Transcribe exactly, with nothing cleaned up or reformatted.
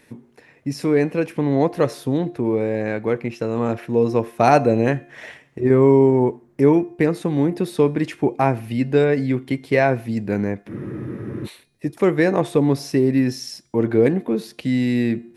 Isso entra, tipo, num outro assunto, é, agora que a gente tá dando uma filosofada, né? Eu, eu penso muito sobre, tipo, a vida e o que que é a vida, né? Se tu for ver, nós somos seres orgânicos que